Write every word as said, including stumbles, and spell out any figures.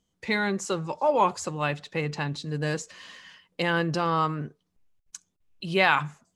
parents of all walks of life to pay attention to this. And um, yeah,